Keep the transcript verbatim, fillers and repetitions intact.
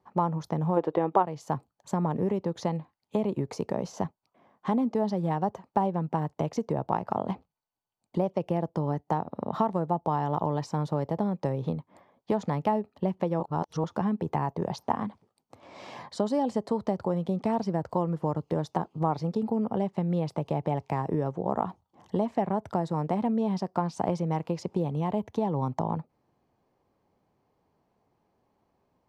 vanhusten hoitotyön parissa saman yrityksen eri yksiköissä. Hänen työnsä jäävät päivän päätteeksi työpaikalle. Leffe kertoo, että harvoin vapaa-ajalla ollessaan soitetaan töihin. Jos näin käy, Leffe joukaa, koska hän pitää työstään. Sosiaaliset suhteet kuitenkin kärsivät kolmivuorotyöstä, varsinkin kun Leffen mies tekee pelkkää yövuoroa. Leffen ratkaisu on tehdä miehensä kanssa esimerkiksi pieniä retkiä luontoon.